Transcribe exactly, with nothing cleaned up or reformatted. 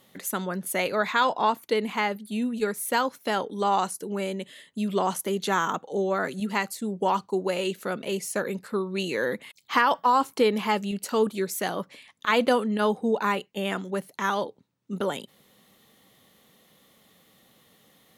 someone say, or how often have you yourself felt lost when you lost a job or you had to walk away from a certain career? How often have you told yourself, I don't know who I am without blank?